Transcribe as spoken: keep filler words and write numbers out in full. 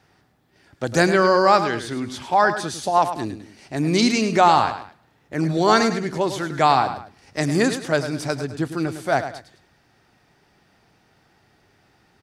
But then there are others whose hearts are softened and needing God and wanting to be closer to God. And His presence has a different effect.